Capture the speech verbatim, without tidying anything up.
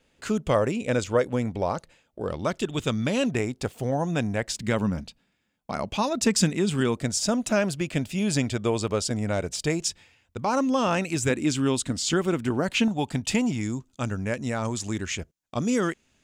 Koot Party and his right-wing bloc were elected with a mandate to form the next government. While politics in Israel can sometimes be confusing to those of us in the United States, the bottom line is that Israel's conservative direction will continue under Netanyahu's leadership. Amir